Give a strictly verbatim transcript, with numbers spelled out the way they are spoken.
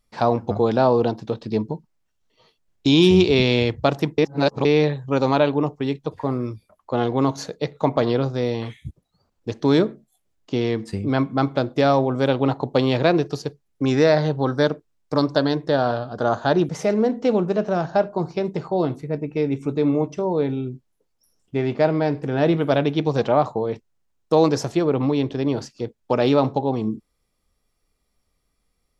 dejado un poco de lado durante todo este tiempo. Y Sí. eh, parte importante es retomar algunos proyectos con, con algunos ex compañeros de, de estudio que Sí. me han, me han planteado volver a algunas compañías grandes. Entonces, mi idea es volver prontamente a, a trabajar y especialmente volver a trabajar con gente joven. Fíjate que disfruté mucho el dedicarme a entrenar y preparar equipos de trabajo. Es todo un desafío, pero es muy entretenido. Así que por ahí va un poco mi,